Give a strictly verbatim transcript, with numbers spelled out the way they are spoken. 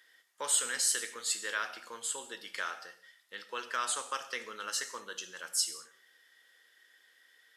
Possono essere considerati console dedicate, nel qual caso appartengono alla seconda generazione.